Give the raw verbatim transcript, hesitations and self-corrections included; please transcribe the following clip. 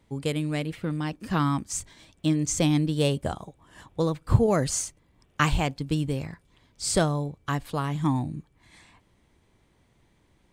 getting ready for my comps in San Diego. Well, of course, I had to be there. So I fly home.